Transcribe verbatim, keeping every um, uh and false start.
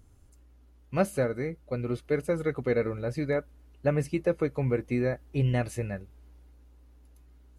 Más tarde, cuando los persas recuperaron la ciudad, la mezquita fue convertida en arsenal.